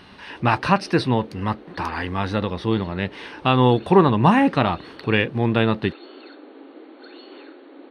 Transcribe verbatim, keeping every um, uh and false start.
まあ、かつてその、まあ、たらい回しだとかそういうのがね、あのコロナの前からこれ問題になっていて